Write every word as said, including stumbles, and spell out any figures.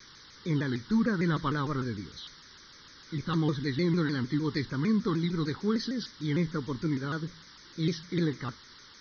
en la lectura de la palabra de Dios. Estamos leyendo en el Antiguo Testamento el libro de Jueces y en esta oportunidad es el